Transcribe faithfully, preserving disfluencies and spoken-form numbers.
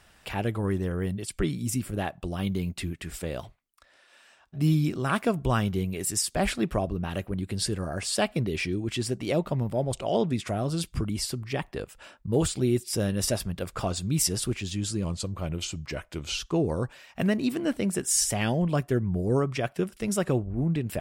category they're in, it's pretty easy for that blinding to, to fail. The lack of blinding is especially problematic when you consider our second issue, which is that the outcome of almost all of these trials is pretty subjective. Mostly it's an assessment of cosmesis, which is usually on some kind of subjective score. And then even the things that sound like they're more objective, things like a wound infection,